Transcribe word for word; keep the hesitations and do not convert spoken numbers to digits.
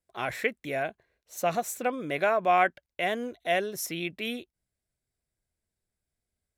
आश्रित्य सहस्रं megawatt N L C T